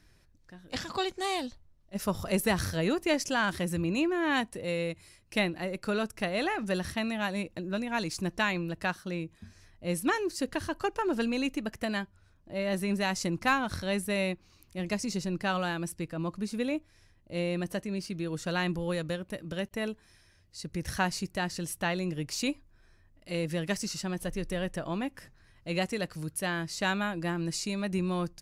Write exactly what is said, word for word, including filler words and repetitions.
איך הכל יתנהל? איפה, איזה אחריות יש לך, איזה מינים את, אה, כן, קולות כאלה, ולכן נראה לי, לא נראה לי, שנתיים לקח לי אה, זמן, שככה כל פעם, אבל מיליתי בקטנה. אה, אז אם זה היה שנקר, אחרי זה הרגשתי ששנקר לא היה מספיק עמוק בשבילי. אה, מצאתי מישהי בירושלים, ברוריה ברטל, שפיתחה שיטה של סטיילינג רגשי, אה, והרגשתי ששם מצאתי יותר את העומק. הגעתי לקבוצה שמה, גם נשים מדהימות,